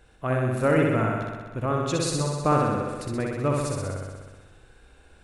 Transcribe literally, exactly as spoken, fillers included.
I am very bad, but I'm just not bad enough to make love to her.